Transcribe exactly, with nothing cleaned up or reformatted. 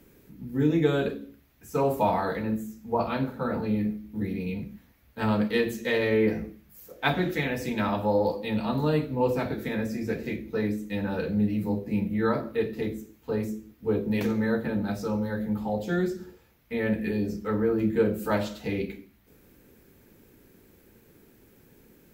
really good so far, and it's what I'm currently reading. Um, it's a epic fantasy novel, and unlike most epic fantasies that take place in a medieval themed Europe, it takes place with Native American and Mesoamerican cultures, and is a really good fresh take